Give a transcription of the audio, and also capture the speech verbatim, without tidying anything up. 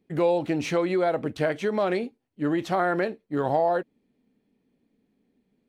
Gold can show you how to protect your money, your retirement, your hard